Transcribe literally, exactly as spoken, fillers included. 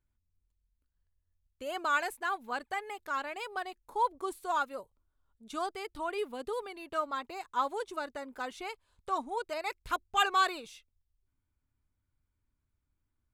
તે માણસના વર્તનને કારણે મને ખૂબ ગુસ્સો આવ્યો. જો તે થોડી વધુ મિનિટો માટે આવું જ વર્તન કરશે તો હું તેને થપ્પડ મારીશ.